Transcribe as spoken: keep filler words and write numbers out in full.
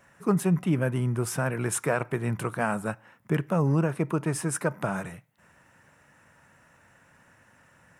consentiva di indossare le scarpe dentro casa per paura che potesse scappare.